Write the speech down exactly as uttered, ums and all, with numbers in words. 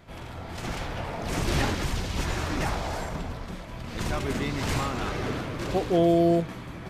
Ich habe wenig Mana. Oh oh.